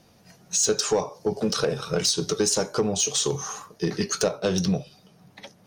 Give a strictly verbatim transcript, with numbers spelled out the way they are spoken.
Cette fois, au contraire, elle se dressa comme en sursaut, et écouta avidement.